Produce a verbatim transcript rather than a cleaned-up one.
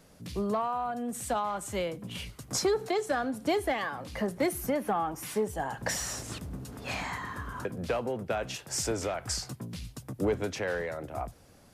Lawn sausage. Two fizums disown, cause this sizzong sizzux. Yeah. Double Dutch sizzux with a cherry on top.